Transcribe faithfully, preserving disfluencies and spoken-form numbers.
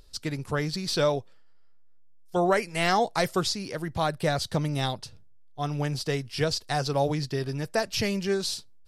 It's getting crazy. So for right now, I foresee every podcast coming out on Wednesday just as it always did. And if that changes,